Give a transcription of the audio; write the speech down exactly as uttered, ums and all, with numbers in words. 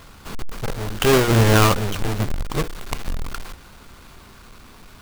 What we'll do now is we'll